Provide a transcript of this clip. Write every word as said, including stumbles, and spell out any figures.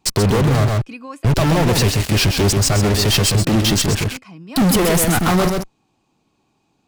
Удобно. Ну там много всяких фишек есть, на самом деле все сейчас не перечислишь. Интересно, а вот